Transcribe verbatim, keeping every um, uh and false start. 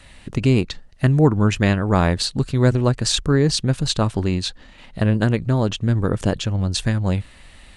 at the gate, and Mortimer's man arrives, looking rather like a spurious Mephistopheles and an unacknowledged member of that gentleman's family.